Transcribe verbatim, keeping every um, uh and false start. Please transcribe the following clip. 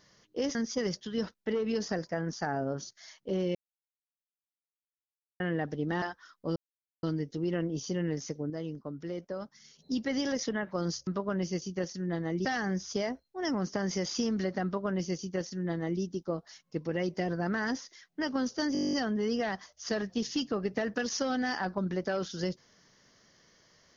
es de estudios previos alcanzados, eh, en la primaria o donde tuvieron, hicieron el secundario incompleto, y pedirles una constancia. Tampoco necesita hacer una analítica, una constancia simple, tampoco necesita ser un analítico que por ahí tarda más, una constancia donde diga, certifico que tal persona ha completado sus estudios